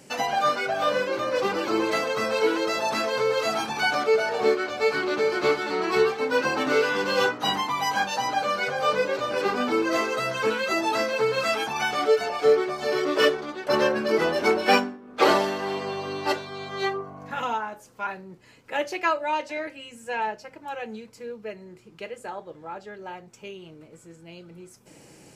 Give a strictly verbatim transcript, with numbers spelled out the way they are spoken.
Gotta check out Roger. He's uh, check him out on YouTube and get his album. Roger Lantane is his name, and he's